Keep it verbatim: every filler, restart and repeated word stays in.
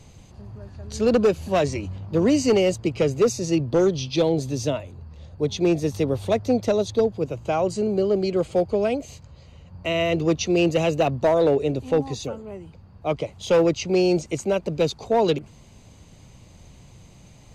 It's a little bit fuzzy. The reason is because this is a Burge-Jones design, which means it's a reflecting telescope with a thousand millimeter focal length, and which means it has that Barlow in the focuser. Already. Okay, so which means it's not the best quality.